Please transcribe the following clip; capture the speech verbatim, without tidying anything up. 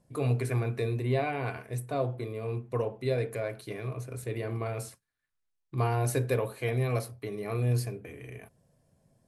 como que se mantendría esta opinión propia de cada quien, o sea, sería más, más heterogénea las opiniones entre,